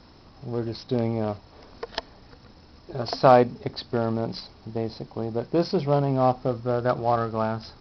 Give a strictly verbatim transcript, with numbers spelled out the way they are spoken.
we're just doing a, a side experiments basically. But this is running off of uh, that water glass.